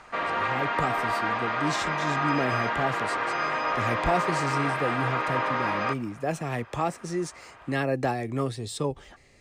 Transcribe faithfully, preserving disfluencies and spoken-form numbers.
Hypothesis, but this should just be my hypothesis. The hypothesis is that you have type two diabetes. That's a hypothesis, not a diagnosis. So